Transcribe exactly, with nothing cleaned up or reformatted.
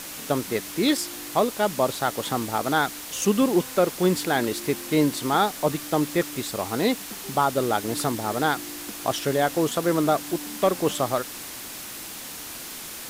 एकदम तेत्तीस, हल्का वर्षाको सम्भावना। सुदूर उत्तर क्वीन्सल्यान्ड स्थित केन्समा अधिकतम तेत्तीस रहने, बादल लाग्ने सम्भावना। अस्ट्रेलियाको सबैभन्दा उत्तरको सहर